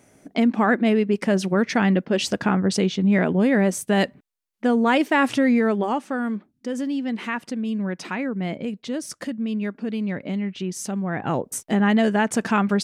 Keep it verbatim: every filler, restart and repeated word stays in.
in part maybe because we're trying to push the conversation here at Lawyerist, that the life after your law firm doesn't even have to mean retirement. It just could mean you're putting your energy somewhere else. And I know that's a conversation